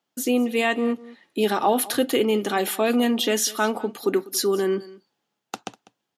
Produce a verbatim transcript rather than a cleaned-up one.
gesehen werden ihre Auftritte in den drei folgenden Jazz Franco-Produktionen.